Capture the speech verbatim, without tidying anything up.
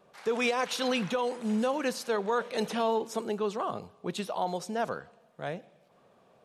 that we actually don't notice their work until something goes wrong, which is almost never, right?